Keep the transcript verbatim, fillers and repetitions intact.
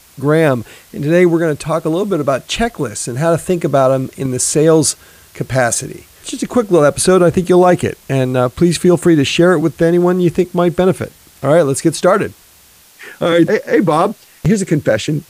Graham, and today we're going to talk a little bit about checklists and how to think about them in the sales capacity. It's just a quick little episode. I think you'll like it, and uh, please feel free to share it with anyone you think might benefit. All right, let's get started. All right, hey, hey Bob, here's a confession.